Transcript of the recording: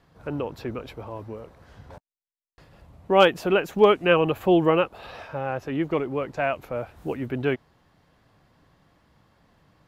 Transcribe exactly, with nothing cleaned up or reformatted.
and not too much of a hard work. Right, so let's work now on a full run up. Uh, so you've got it worked out for what you've been doing.